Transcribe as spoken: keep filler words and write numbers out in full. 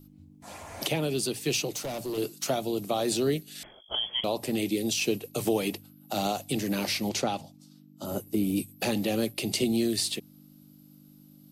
Canada's official travel travel advisory, all Canadians should avoid uh, international travel. Uh, the pandemic continues to